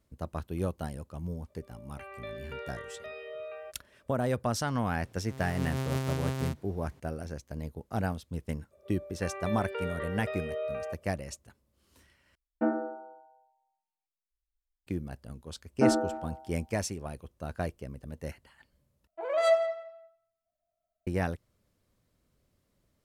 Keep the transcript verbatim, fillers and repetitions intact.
tapahtui jotain, joka muutti tämän markkinan ihan täysin. Voidaan jopa sanoa, että sitä ennen tuota voitiin puhua tällaisesta niin kuin Adam Smithin tyyppisestä markkinoiden näkymättömästä kädestä. Näkymätön, koska keskuspankkien käsi vaikuttaa kaikkeen, mitä me tehdään. Jäl-